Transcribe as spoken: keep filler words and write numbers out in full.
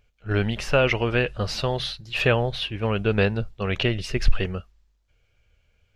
Le mixage revêt un sens différent suivant le domaine dans lequel il s'exprime.